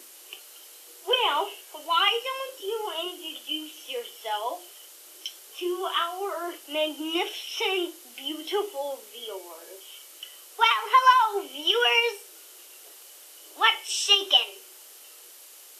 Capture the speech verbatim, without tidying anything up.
Well, why don't you introduce yourself to our magnificent, beautiful viewers? Well, hello, viewers. What's shaking?